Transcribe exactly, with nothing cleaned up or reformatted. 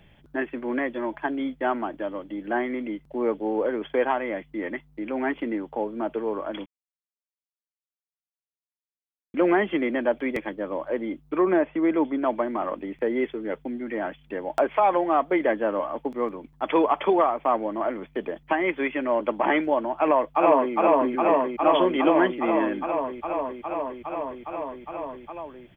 နိုင်စင်ပူနဲ့ကျွန်တော်ခန်းဒီကြားမှာကြတော့ဒီ line လေးတွေကိုယ့်ကိုအဲ့လိုဆွဲထားတဲ့ရရှိရလေဒီလုပ်ငန်းရှင်တွေကိုခေါ်ပြီးမှတို့တော့အဲ့လိုလုပ်ငန်းရှင်တွေနဲ့တွေ့တဲ့ခါကျတော့အဲ့ဒီသူတို့နဲ့စီဝေးလုပ်ပြီးနောက်ပိုင်းမှာတော့ဒီဆယ်ရေးဆိုပြီးကွန်ပျူတာရရှိတယ်ပေါ့အစတုန်းကပိတ်တာကြတော့အခုပြောလို့အထိုးအထိုးကအစပေါ့နော်အဲ့လိုစစ်တယ်ဆိုင်းရေးဆိုရှင်တော့တပိုင်းပေါ့နော်အဲ့လိုအဲ့လိုအဲ့လိုအဲ့လိုအဲ့လိုဆုံးဒီလုပ်ငန်းရှင်တွေနဲ့အဲ့လိုအဲ့လိုအဲ့လိုအဲ့လိုအဲ့လိုအဲ့လို